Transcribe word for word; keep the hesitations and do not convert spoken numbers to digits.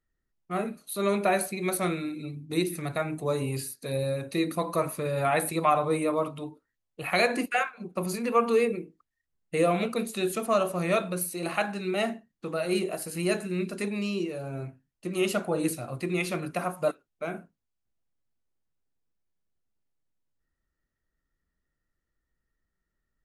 أيوة، خصوصا لو انت عايز تجيب مثلا بيت في مكان كويس، ت- تبتدي تفكر في عايز تجيب عربية برضو. الحاجات دي فاهم، التفاصيل دي برضو ايه، هي ممكن تشوفها رفاهيات بس إلى حد ما تبقى ايه أساسيات إن أنت تبني آه، تبني عيشة كويسة أو تبني عيشة مرتاحة في بلد، فاهم؟